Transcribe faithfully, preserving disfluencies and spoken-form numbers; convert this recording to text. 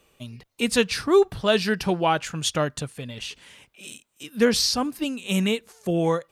It's a true pleasure to watch from start to finish. There's something in it for